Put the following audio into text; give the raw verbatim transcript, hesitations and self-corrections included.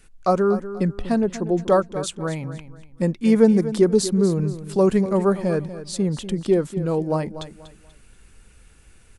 Utter, impenetrable darkness reigned, and even the gibbous moon floating overhead seemed to give no light.